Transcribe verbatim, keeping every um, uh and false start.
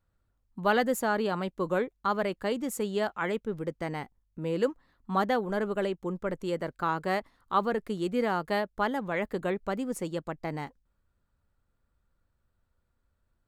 வலதுசாரி அமைப்புகள் அவரை கைது செய்ய அழைப்பு விடுத்தன, மேலும் மத உணர்வுகளை புண்படுத்தியதற்காக அவருக்கு எதிராக பல வழக்குகள் பதிவு செய்யப்பட்டன.